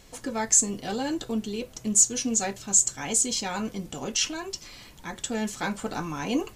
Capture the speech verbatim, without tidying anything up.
Aufgewachsen in Irland und lebt inzwischen seit fast dreißig Jahren in Deutschland, aktuell in Frankfurt am Main.